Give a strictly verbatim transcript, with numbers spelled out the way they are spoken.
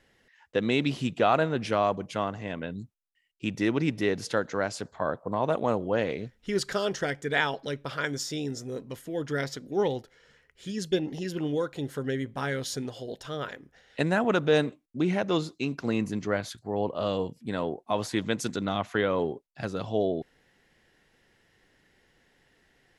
that maybe he got in a job with John Hammond. He did what he did to start Jurassic Park. When all that went away, he was contracted out, like behind the scenes, and the before Jurassic World, he's been he's been working for maybe Biosyn the whole time. And that would have been, we had those inklings in Jurassic World of, you know, obviously Vincent D'Onofrio has a whole